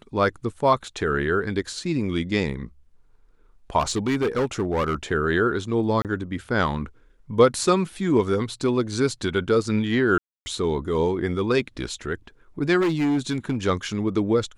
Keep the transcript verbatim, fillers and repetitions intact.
like the fox terrier and exceedingly game. Possibly the Elterwater Terrier is no longer to be found, but some few of them still existed a dozen years or so ago in the Lake District, where they were used in conjunction with the West